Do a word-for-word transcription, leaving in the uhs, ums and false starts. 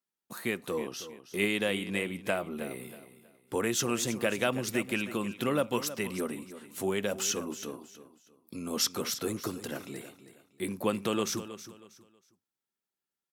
objetos era inevitable. Por eso nos encargamos de que el control a posteriori fuera absoluto. Nos costó encontrarle. En cuanto a los